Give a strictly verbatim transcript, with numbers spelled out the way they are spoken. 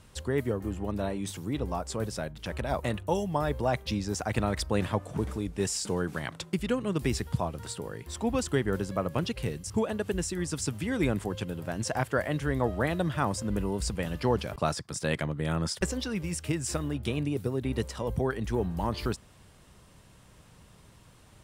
Graveyard was one that I used to read a lot, so I decided to check it out. And oh my black Jesus, I cannot explain how quickly this story ramped. If you don't know the basic plot of the story, School Bus Graveyard is about a bunch of kids who end up in a series of severely unfortunate events after entering a random house in the middle of Savannah, Georgia. Classic mistake, I'm gonna be honest. Essentially, these kids suddenly gain the ability to teleport into a monstrous